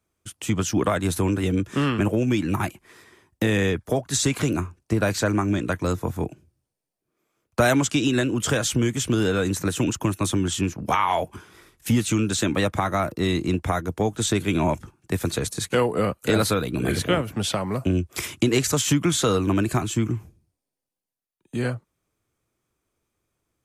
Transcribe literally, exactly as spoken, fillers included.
typer surdej, de har stående derhjemme. Mm. Men rugmel, nej. Øh, brugte sikringer, det er der ikke særlig mange mænd, der er glade for at få. Der er måske en eller anden utrær smykkesmed eller installationskunstner, som vil synes, wow, fireogtyvende december, jeg pakker øh, en pakke brugte sikringer op. Det er fantastisk. Jo, ja. Ellers er det ikke noget, man kan gøre. Det skal man samler. Mm. En ekstra cykelsadel, når man ikke har en cykel. Ja.